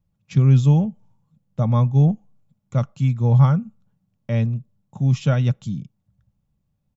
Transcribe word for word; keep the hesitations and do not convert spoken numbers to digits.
Chorizo, Tamago Kake Gohan, and Kushiyaki.